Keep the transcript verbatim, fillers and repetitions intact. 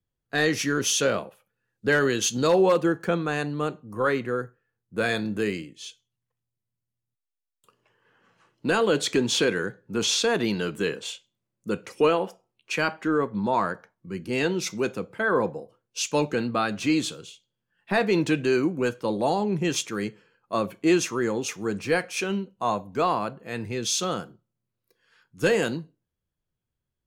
as yourself. There is no other commandment greater than these. Now let's consider the setting of this. The twelfth chapter of Mark begins with a parable spoken by Jesus, having to do with the long history of Israel's rejection of God and His Son. Then,